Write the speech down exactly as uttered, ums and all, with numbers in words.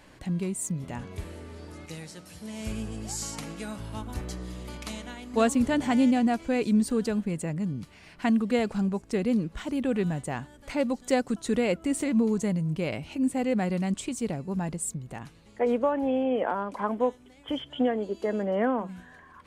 담겨 있습니다. 워싱턴 한인연합회 임소정 회장은 한국의 광복절인 팔일오를 맞아 탈북자 구출의 뜻을 모으자는 게 행사를 마련한 취지라고 말했습니다. 그러니까 이번이 광복 칠십 주년이기 때문에요.